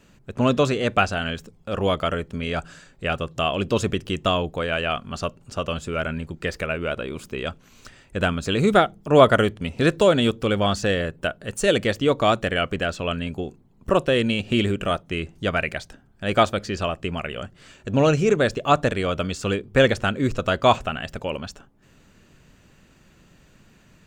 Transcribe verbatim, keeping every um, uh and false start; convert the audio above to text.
Et mulla oli tosi epäsäännöllistä ruokarytmiä ja, ja tota, oli tosi pitkiä taukoja ja mä sat, satoin syödä niin kuin keskellä yötä justiin ja, ja tämmöisiä. Eli hyvä ruokarytmi. Ja sitten toinen juttu oli vaan se, että et selkeästi joka aterialla pitäisi olla niin kuin proteiinia, hiilihydraattia ja värikästä. Eli kasveksia, salattia, marjoja. Et mulla oli hirveästi aterioita, missä oli pelkästään yhtä tai kahta näistä kolmesta.